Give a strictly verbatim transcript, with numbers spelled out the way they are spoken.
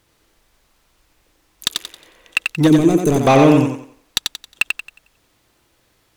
Nya mana tara balon.